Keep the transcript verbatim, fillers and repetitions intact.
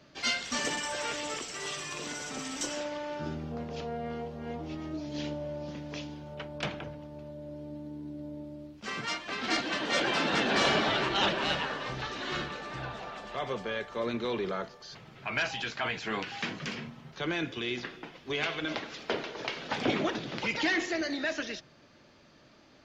Papa Bear calling Goldilocks. A message is coming through. Come in, please. We have an... What? You can't send any messages.